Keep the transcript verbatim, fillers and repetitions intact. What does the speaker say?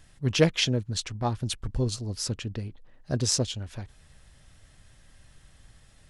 rejection of Mister Boffin's proposal of such a date and to such an effect.